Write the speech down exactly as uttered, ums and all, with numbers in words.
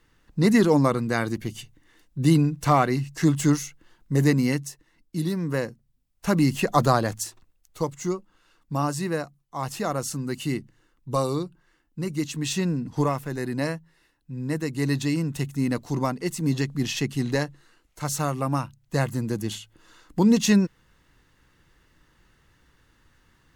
Nedir onların derdi peki? Din, tarih, kültür, medeniyet, ilim ve tabii ki adalet. Topçu, mazi ve ati arasındaki bağı ne geçmişin hurafelerine ne de geleceğin tekniğine kurban etmeyecek bir şekilde tasarlama derdindedir. Bunun için